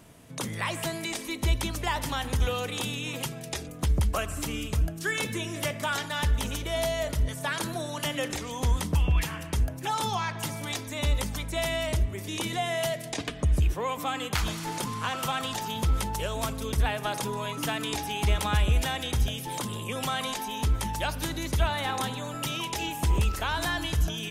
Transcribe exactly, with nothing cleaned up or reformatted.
License this we taking black man glory. But see, three things that cannot be hidden: the sun, moon, and the truth. No artist written is written, reveal it. See, profanity and vanity, they want to drive us to insanity. Them are inanities, inhumanity, just to destroy our unity. See, calamity.